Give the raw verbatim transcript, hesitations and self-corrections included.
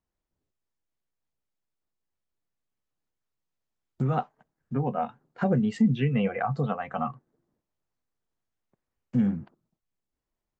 うわ、どうだ、多分にせんじゅうねんより後じゃないかな。うん。